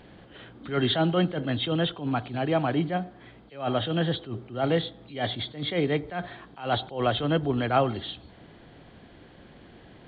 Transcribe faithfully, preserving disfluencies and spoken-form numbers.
priorizando intervenciones con maquinaria amarilla, evaluaciones estructurales y asistencia directa a las poblaciones vulnerables.